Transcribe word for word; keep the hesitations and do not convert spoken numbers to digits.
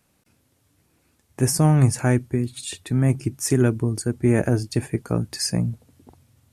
The song is high-pitched to make its syllables appear as difficult to sing.